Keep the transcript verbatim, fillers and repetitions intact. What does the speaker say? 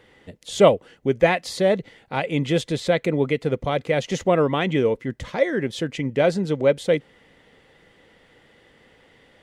So with that said, uh, in just a second, we'll get to the podcast. Just want to remind you, though, if you're tired of searching dozens of websites,